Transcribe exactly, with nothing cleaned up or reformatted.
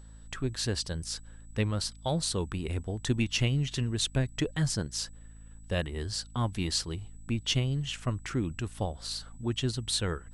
to existence, they must also be able to be changed in respect to essence, that is, obviously, be changed from true to false, which is absurd.